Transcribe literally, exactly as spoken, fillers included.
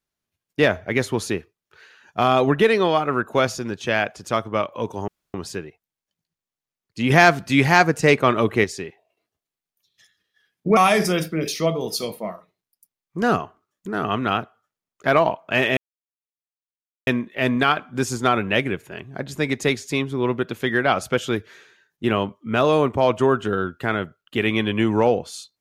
yeah, I guess we'll see. Uh, we're getting a lot of requests in the chat to talk about Oklahoma City. Do you have do you have a take on O K C? Well, I think it's been a struggle so far. No, no, I'm not at all. And, and and not this is not a negative thing. I just think it takes teams a little bit to figure it out, especially, you know, Melo and Paul George are kind of getting into new roles.